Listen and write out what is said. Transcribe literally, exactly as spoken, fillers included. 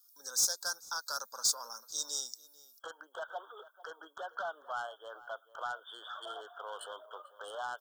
menyelesaikan akar persoalan ini. Kebijakan kebijakan baik yang transisi terus untuk P H